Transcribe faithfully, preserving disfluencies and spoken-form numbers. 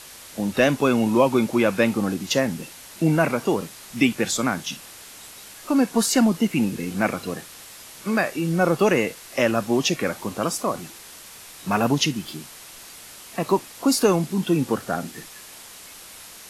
Un tempo e un luogo in cui avvengono le vicende, un narratore, dei personaggi. Come possiamo definire il narratore? Beh, il narratore è la voce che racconta la storia. Ma la voce di chi? Ecco, questo è un punto importante.